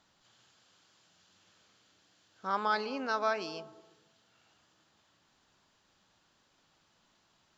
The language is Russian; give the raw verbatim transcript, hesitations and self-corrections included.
hammali navai